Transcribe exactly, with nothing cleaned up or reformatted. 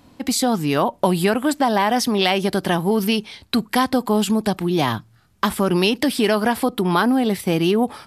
Επεισόδιο, ο Γιώργος Νταλάρας μιλάει για το τραγούδι «Του κάτω κόσμου τα πουλιά». Αφορμή το χειρόγραφο του Μάνου Ελευθερίου